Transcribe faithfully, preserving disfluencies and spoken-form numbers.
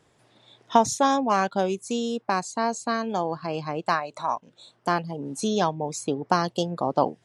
學生話佢知白沙山路係喺大棠，但係唔知有冇小巴經嗰度